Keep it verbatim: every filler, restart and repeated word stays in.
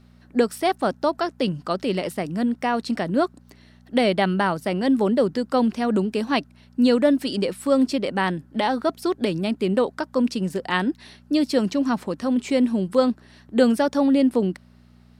được xếp vào top các tỉnh có tỷ lệ giải ngân cao trên cả nước. Để đảm bảo giải ngân vốn đầu tư công theo đúng kế hoạch, nhiều đơn vị địa phương trên địa bàn đã gấp rút đẩy nhanh tiến độ các công trình dự án như trường Trung học phổ thông chuyên Hùng Vương, đường giao thông liên vùng,